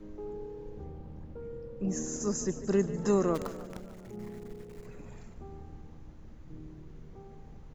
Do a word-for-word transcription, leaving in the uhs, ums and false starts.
Иисус и придурок.